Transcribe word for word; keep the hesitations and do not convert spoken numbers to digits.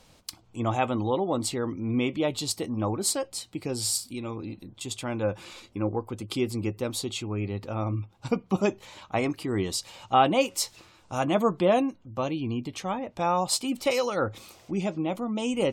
you know, having little ones here, maybe I just didn't notice it because, you know, just trying to, you know, work with the kids and get them situated. Um, but I am curious. Uh, Nate, uh, never been, buddy, you need to try it, pal. Steve Taylor, we have never made it